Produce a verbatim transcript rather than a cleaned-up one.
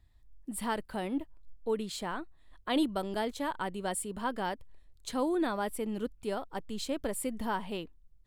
झारखंड, ओडिशा आणि बंगालच्या आदिवासी भागात छऊ नावाचे नृत्य अतिशय प्रसिद्ध आहे.